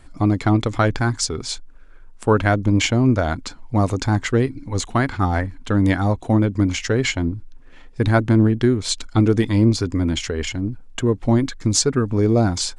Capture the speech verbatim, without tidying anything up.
on account of high taxes, for it had been shown that, while the tax rate was quite high during the Alcorn administration, it had been reduced under the Ames administration to a point considerably less